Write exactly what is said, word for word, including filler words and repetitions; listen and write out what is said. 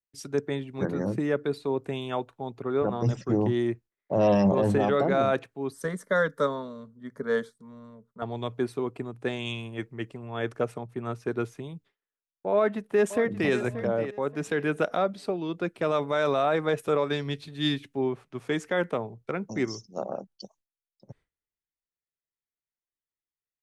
Isso depende tá muito ligado? se a pessoa tem autocontrole ou Da não, né? perfil. Porque É, você jogar, exatamente. tipo, seis cartão de crédito num- na mão de uma pessoa que não tem meio que uma educação financeira assim, pode ter Pode ter certeza, cara. certeza. Pode ter certeza absoluta que ela vai lá e vai estourar o limite de, tipo, do fez cartão. Tranquilo. Exato.